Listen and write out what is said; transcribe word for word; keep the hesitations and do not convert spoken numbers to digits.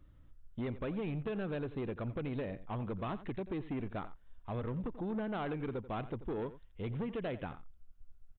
என் பையன் இன்டர்னா வேலை செய்யற கம்பெனில அவங்க பாஸ் கிட்ட பேசி இருக்கான். அவன் ரொம்ப கூலான ஆளுங்கிறத பார்த்தப்போ எக்ஸைட்டட் ஆயிட்டான்.